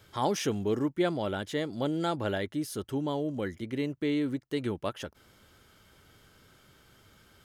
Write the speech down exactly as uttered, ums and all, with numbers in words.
हांव शंबर रुपया मोलाचें मन्ना भलायकी सथु मावू मल्टीग्रेन पेय विकतें घेवपाक शक